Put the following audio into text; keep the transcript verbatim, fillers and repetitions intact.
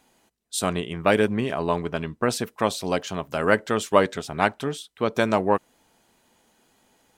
Sony invited me, along with an impressive cross-selection of directors, writers, and actors, to attend a workshop.